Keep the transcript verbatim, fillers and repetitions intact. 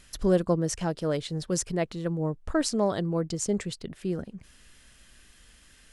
political miscalculations was connected to more personal and more disinterested feeling.